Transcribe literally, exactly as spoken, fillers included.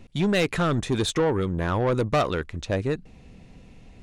You may come to the storeroom now, or the butler can take it.